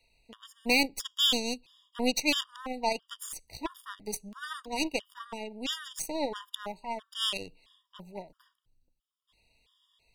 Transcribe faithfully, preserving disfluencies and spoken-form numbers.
meant to be, and we treat her like this comfort, this blanket for my weak soul after a hard day of work.